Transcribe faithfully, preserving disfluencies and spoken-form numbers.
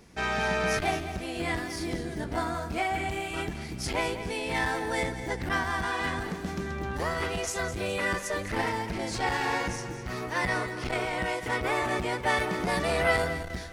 Take me out to the ball game. Take me out with the crowd. Buy me some peanuts and cracker jacks. I don't care if I never get back. Let me root